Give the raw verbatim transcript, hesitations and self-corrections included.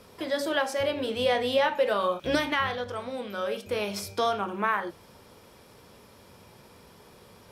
Que yo suelo hacer en mi día a día, pero no es nada del otro mundo, ¿viste? Es todo normal.